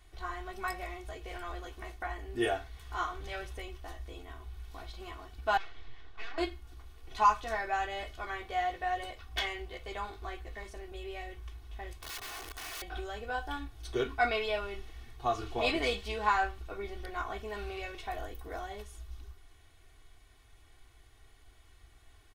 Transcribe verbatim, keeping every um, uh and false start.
time. Like, my parents, like, they don't always like my friends. Yeah. Um, they always think that they know who I should hang out with. But I would talk to her about it, or my dad about it, and if they don't like the person, maybe I would try to do like about them. It's good. Or maybe I would... Positive quality. Maybe they do have a reason for not liking them. Maybe I would try to, like, realize.